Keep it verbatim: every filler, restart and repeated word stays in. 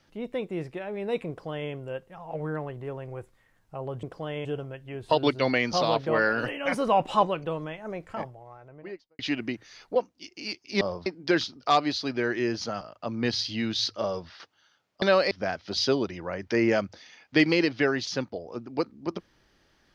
Do you think these guys, I mean, they can claim that, oh, we're only dealing with uh, legitimate use. Public domain public software. Domain. You know, this is all public domain. I mean, come on. I mean, we expect you to be, well, you know, there's, obviously there is a, a misuse of, you know, that facility, right? They, um, they made it very simple. What, what the